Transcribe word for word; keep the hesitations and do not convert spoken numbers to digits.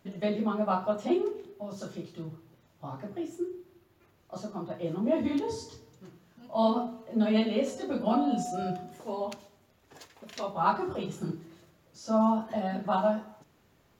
veldig mange vakre ting, og så fikk du Brageprisen, og så kom det enda mer hyllest. Og når jeg leste begrunnelsen for, for Brageprisen, så eh, var det